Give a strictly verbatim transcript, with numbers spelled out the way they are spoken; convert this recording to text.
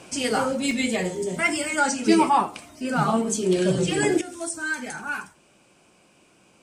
谢了，别别家的，赶紧的要洗。挺好，洗了，好不起你。今天你就多刷点哈。